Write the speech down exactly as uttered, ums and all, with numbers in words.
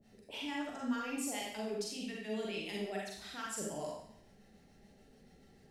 have a mindset of achievability and what's possible.